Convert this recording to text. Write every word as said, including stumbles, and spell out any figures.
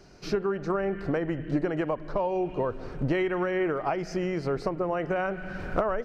sugary drink, maybe you're going to give up Coke or Gatorade or Ices or something like that. All right,